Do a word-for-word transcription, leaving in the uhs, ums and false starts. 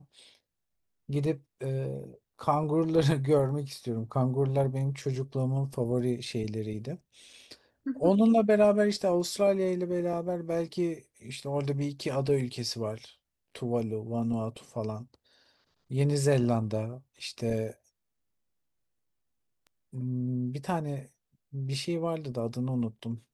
Gidip e, kanguruları görmek istiyorum. Kangurular benim çocukluğumun favori şeyleriydi. Onunla beraber işte Avustralya ile beraber belki işte orada bir iki ada ülkesi var. Tuvalu, Vanuatu falan. Yeni Zelanda işte hmm, bir tane bir şey vardı da adını unuttum.